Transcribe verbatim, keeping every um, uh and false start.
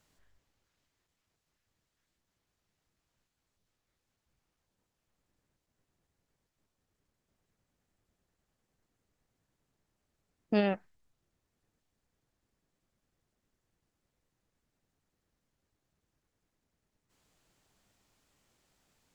হুম।